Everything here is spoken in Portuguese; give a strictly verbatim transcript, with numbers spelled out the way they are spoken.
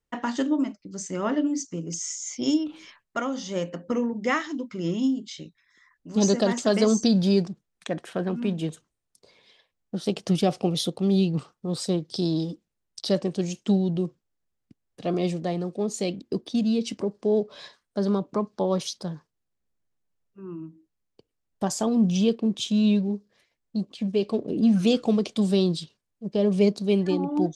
A partir do momento que você olha no espelho e se projeta para o lugar do cliente, Ainda você quero vai te fazer saber um se... pedido. Quero te fazer um Hum, pedido. Eu sei que tu já conversou comigo, eu sei que tu já tentou de tudo pra me ajudar e não consegue. Eu queria te propor fazer uma proposta, hum, passar um dia contigo e te ver com- e ver como é que tu vende. Eu quero ver tu vendendo por